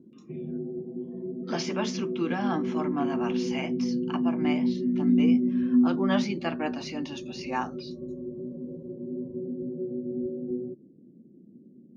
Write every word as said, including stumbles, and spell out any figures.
La seva estructura en forma de versets ha permès, també, algunes interpretacions especials.